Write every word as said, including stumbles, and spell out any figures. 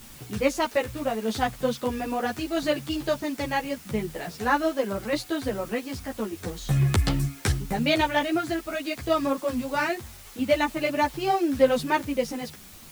y de esa apertura de los actos conmemorativos del quinto centenario del traslado de los restos de los Reyes Católicos. Y también hablaremos del proyecto Amor Conyugal y de la celebración de los mártires en España.